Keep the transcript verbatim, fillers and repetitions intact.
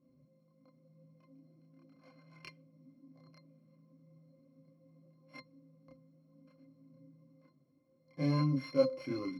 And step two is